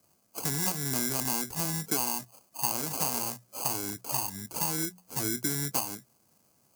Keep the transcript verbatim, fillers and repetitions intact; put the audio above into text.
請問你有冇聽過海下渠塘區喺邊度？